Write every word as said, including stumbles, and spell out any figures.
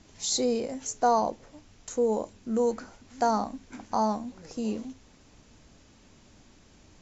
She stopped to look down on him.